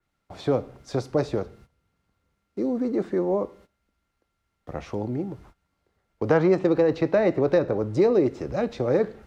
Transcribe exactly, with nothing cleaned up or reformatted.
все, все спасет. И, увидев его, прошел мимо. Вот даже если вы когда читаете вот это вот делаете, да, человек